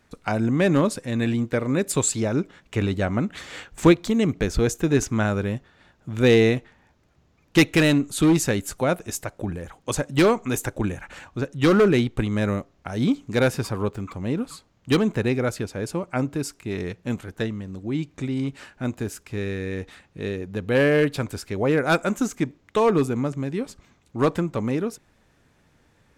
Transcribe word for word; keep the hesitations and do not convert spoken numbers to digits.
al menos en el internet social, que le llaman, fue quien empezó este desmadre de... ¿Qué creen? Suicide Squad está culero. O sea, yo... Está culera. O sea, yo lo leí primero ahí, gracias a Rotten Tomatoes. Yo me enteré gracias a eso, antes que Entertainment Weekly, antes que eh, The Verge, antes que Wired, antes que todos los demás medios. Rotten Tomatoes